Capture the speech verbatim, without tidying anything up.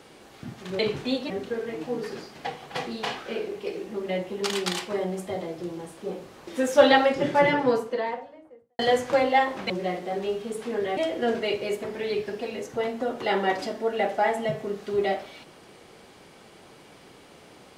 Vertiguen los recursos y eh, que lograr que los niños puedan estar allí más tiempo. Entonces, solamente para mostrarles la escuela, de lograr también gestionar, donde este proyecto que les cuento, la Marcha por la Paz, la Cultura